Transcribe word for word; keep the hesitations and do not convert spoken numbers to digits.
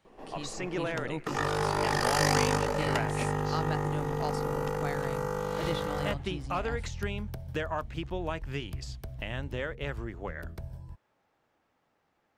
of singularity and long-range interactions. On methadone also requiring additional analgesia. At the other extreme, there are people like these, and they're everywhere.